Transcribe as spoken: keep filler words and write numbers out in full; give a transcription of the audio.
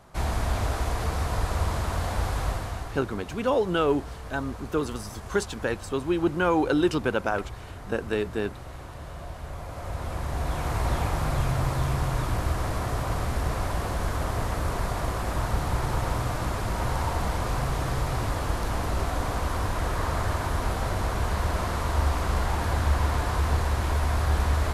pilgrimage. We'd all know, um, those of us of Christian faith, I suppose, we would know a little bit about the, the, the